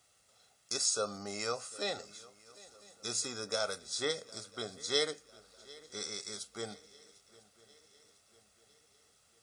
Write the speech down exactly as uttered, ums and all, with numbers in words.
It's a meal finish. It's either got a jet, it's been jetted, it, it, it's been